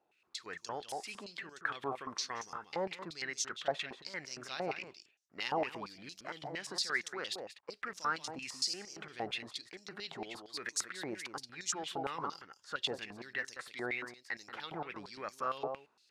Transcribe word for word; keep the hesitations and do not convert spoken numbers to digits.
to adults seeking to recover from trauma and to manage depression and anxiety. Now, with a unique and necessary twist, it provides these same interventions to individuals who have experienced unusual phenomena, such as a near-death experience, an encounter with a U F O,